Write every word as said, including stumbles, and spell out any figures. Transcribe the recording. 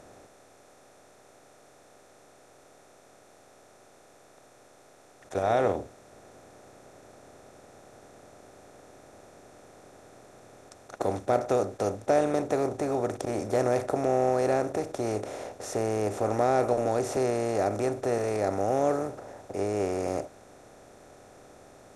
Claro, comparto totalmente contigo porque ya no es como era antes que se formaba como ese ambiente de amor. eh,